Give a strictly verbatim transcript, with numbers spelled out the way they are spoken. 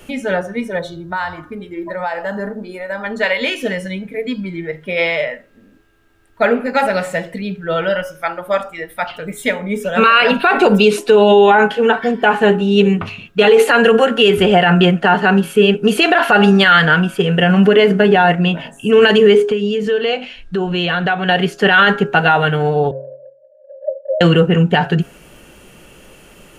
L'isola, sull'isola ci rimani, quindi devi trovare da dormire, da mangiare. Le isole sono incredibili perché qualunque cosa costa il triplo, loro si fanno forti del fatto che sia un'isola. Ma infatti ho visto anche una puntata di, di Alessandro Borghese che era ambientata, mi, se- mi sembra a Favignana, mi sembra, non vorrei sbagliarmi, in una di queste isole dove andavano al ristorante e pagavano euro per un piatto di